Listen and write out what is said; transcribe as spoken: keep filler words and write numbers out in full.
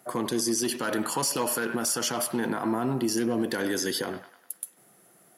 konnte sie sich bei den Crosslauf-Weltmeisterschaften in Amman die Silbermedaille sichern.